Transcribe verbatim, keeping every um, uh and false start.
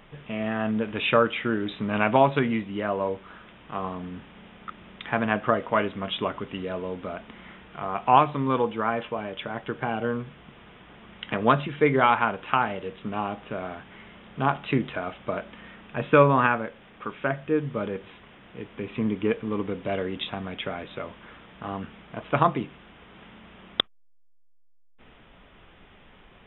and the chartreuse, and then I've also used yellow. Um, haven't had probably quite as much luck with the yellow, but uh, awesome little dry fly attractor pattern. And once you figure out how to tie it, it's not uh, not too tough. But I still don't have it perfected, but it's it, they seem to get a little bit better each time I try. So um, that's the Humpy.